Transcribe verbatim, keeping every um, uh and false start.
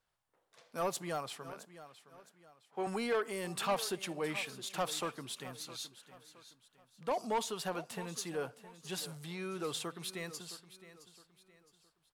Now let's be honest for a minute. When we are in tough situations, tough circumstances, don't most of us have a tendency to just view those circumstances